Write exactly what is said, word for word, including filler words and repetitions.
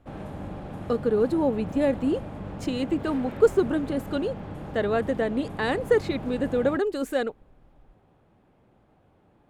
ఒకరోజు ఓ విద్యార్థి చేతితో ముక్కు శుభ్రం చేసుకుని, తర్వాత దాన్ని ఆన్సర్ షీట్ మీద తుడవడం చూశాను.